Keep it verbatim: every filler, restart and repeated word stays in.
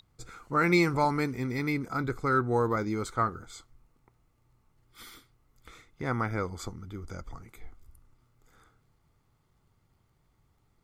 or any involvement in any undeclared war by the U S Congress. Yeah, it might have a little something to do with that plank.